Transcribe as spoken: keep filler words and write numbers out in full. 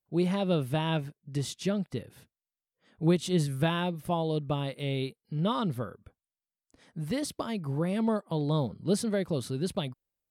we have a vav disjunctive, which is vav followed by a non-verb. This by grammar alone, listen very closely, this by